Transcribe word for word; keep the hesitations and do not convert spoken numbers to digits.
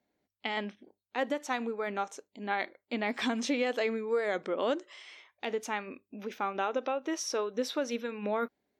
And at that time, we were not in our in our country yet. Like, we were abroad at the time we found out about this. So this was even more